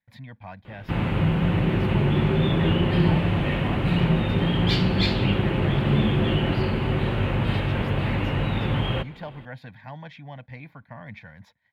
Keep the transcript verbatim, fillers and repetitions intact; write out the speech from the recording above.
It's in your podcast. You tell Progressive how much you want to pay for car insurance,